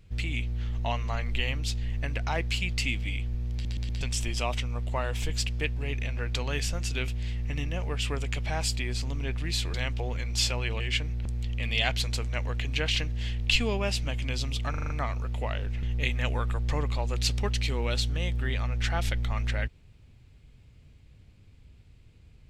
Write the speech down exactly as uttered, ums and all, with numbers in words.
P, online games, and I P T V. Since these often require fixed bit rate and are delay sensitive, and in networks where the capacity is limited resource, for example in cellular, in the absence of network congestion, Q o S mechanisms are not required. A network or protocol that supports Q o S may agree on a traffic contract